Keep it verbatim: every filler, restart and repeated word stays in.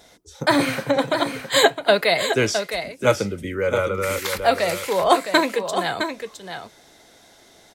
Okay. There's okay. nothing to be read out of that. Okay, cool. Okay, cool. Good to know. Good to know.